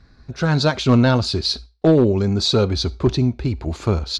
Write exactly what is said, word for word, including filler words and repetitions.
and transactional analysis, all in the service of putting people first.